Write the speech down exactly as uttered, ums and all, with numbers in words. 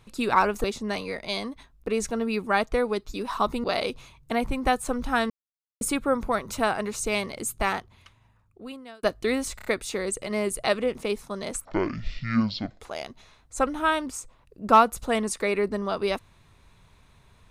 take you out of the situation that you're in, but he's going to be right there with you, helping way. And I think that's sometimes super important to understand, is that we know that through the scriptures and his evident faithfulness that he is a plan. Sometimes God's plan is greater than what we have.